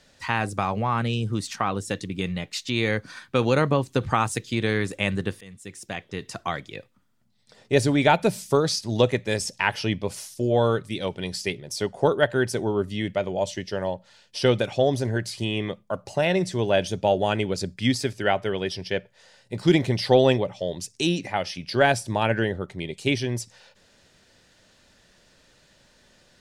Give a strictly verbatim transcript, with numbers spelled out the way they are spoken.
Taz Balwani, whose trial is set to begin next year. But what are both the prosecutors and the defense expected to argue? Yeah, so we got the first look at this actually before the opening statement. So court records that were reviewed by the Wall Street Journal showed that Holmes and her team are planning to allege that Balwani was abusive throughout their relationship, including controlling what Holmes ate, how she dressed, monitoring her communications.